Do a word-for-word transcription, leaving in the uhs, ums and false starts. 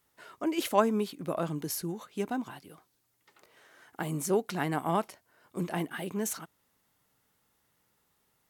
Und ich freue mich über euren Besuch hier beim Radio. Ein so kleiner Ort und ein eigenes Radio.